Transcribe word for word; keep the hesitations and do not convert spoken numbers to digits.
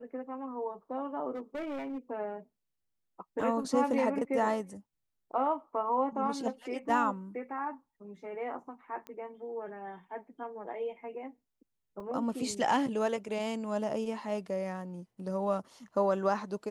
كده فاهمة، هو في دولة أوروبية يعني، اه، فأكتريتهم طبعا شايف بيعملوا الحاجات دي كده. عادي. اه فهو طبعا ومش هيلاقي نفسيته دعم. بتتعب، ومش هيلاقي أصلا حد جنبه ولا حد فاهم ولا أي حاجة. اه، مفيش فممكن لا اهل ولا جيران ولا اي حاجة، يعني اللي هو هو لوحده